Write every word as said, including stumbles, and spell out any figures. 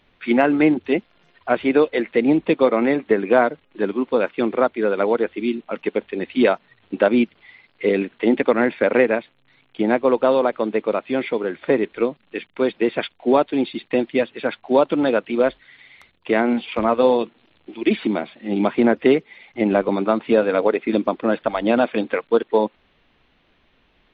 finalmente ha sido el teniente coronel del G A R, del Grupo de Acción Rápida de la Guardia Civil, al que pertenecía David, el teniente coronel Ferreras, quien ha colocado la condecoración sobre el féretro después de esas cuatro insistencias, esas cuatro negativas que han sonado durísimas. Imagínate en la comandancia de la Guardia Civil en Pamplona esta mañana frente al cuerpo